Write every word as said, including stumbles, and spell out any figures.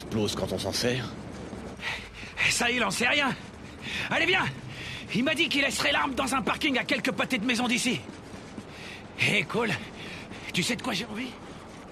explose quand on s'en sert. Ça, il en sait rien. Allez, viens. Il m'a dit qu'il laisserait l'arme dans un parking à quelques pâtés de maison d'ici. Hé, hey, Cole, tu sais de quoi j'ai envie?